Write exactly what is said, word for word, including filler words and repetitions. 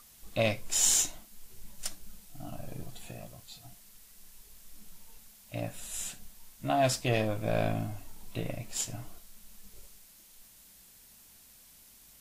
X. Ja, jag har gjort fel också. F. När jag skrev eh, dx, ja.